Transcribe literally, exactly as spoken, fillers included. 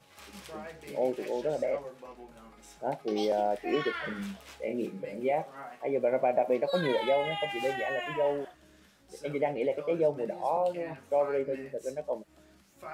ô thì ô rất là đẹp. Đó thì uh, chủ yếu được mình trải nghiệm cảm giác. Bây giờ và đặc biệt nó có nhiều loại dâu nhé, không chỉ đơn giản là cái dâu em chỉ đang nghĩ là cái trái dâu màu đỏ strawberry thôi, nhưng thật ra nó còn